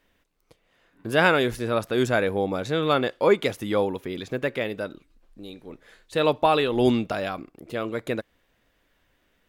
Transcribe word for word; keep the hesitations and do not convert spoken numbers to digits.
Sehän on just sellaista ysärihuumoria. Se on sellainen oikeasti joulufiilis. Ne tekee niitä, niin kuin, siellä on paljon lunta ja siellä on kaikkien...